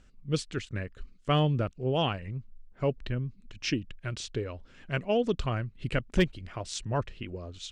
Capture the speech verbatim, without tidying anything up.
Mister Snake found that lying helped him to cheat and steal, and all the time he kept thinking how smart he was.